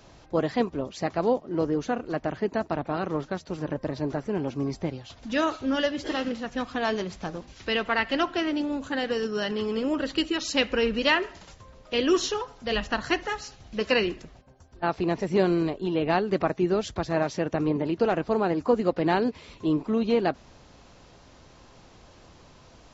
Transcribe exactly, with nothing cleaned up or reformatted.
Por ejemplo, se acabó lo de usar la tarjeta para pagar los gastos de representación en los ministerios. Yo no lo he visto en la Administración General del Estado, pero para que no quede ningún género de duda ni ningún resquicio, se prohibirán el uso de las tarjetas de crédito. La financiación ilegal de partidos pasará a ser también delito. La reforma del Código Penal incluye la